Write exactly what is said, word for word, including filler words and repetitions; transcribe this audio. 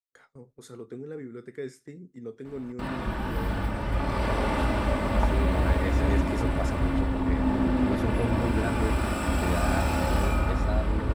Cabrón, o sea, lo tengo en la biblioteca de Steam y no tengo ni un Sí, es, es que eso pasa mucho porque como es un juego muy grande, te da empezarlo